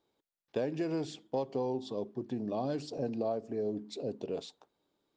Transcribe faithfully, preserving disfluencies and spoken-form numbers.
Dangerous potholes are putting lives and livelihoods at risk.